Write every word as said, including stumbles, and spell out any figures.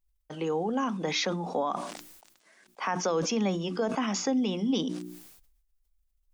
流浪的生活。他走进了一个大森林里，